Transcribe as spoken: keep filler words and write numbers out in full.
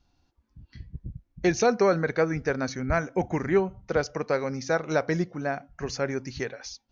El salto al mercado internacional ocurrió tras protagonizar la película "Rosario Tijeras".